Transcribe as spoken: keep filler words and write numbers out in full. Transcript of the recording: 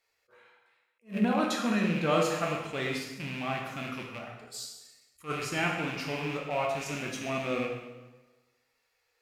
And melatonin does have a place in my clinical practice. For example, in children with autism, it's one of the